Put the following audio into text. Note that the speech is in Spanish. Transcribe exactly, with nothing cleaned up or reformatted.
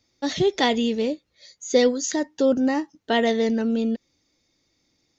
En el lenguaje caribe se usa turna para denominar